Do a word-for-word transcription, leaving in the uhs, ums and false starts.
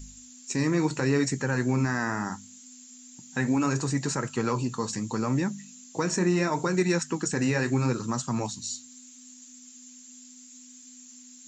Sí, me gustaría visitar alguna, alguno de estos sitios arqueológicos en Colombia. ¿Cuál sería o cuál dirías tú que sería alguno de los más famosos?